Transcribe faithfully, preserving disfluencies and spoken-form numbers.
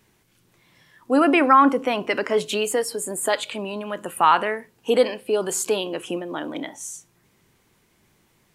We would be wrong to think that because Jesus was in such communion with the Father, he didn't feel the sting of human loneliness.